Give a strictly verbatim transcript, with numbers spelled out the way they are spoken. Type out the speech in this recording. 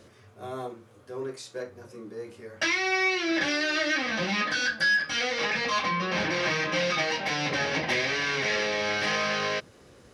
Um, don't expect nothing big here.